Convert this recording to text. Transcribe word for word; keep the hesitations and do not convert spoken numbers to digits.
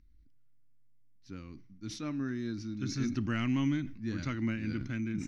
So the summary is... In, this is in, the Brown moment? Yeah, we're talking about yeah. independent